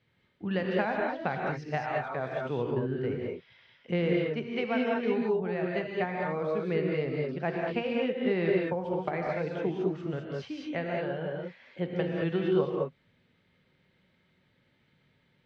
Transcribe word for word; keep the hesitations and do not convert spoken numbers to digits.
Ulla Tørres faktisk er afskaffet store bededag. Øh, det, det var noget upopulært dengang også, men øh, de radikale øh, foreslog faktisk i to tusind og ti allerede, at man flyttede store